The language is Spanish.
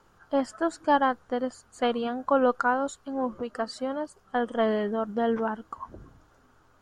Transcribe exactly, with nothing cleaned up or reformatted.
Estos caracteres serían colocados en ubicaciones alrededor del barco.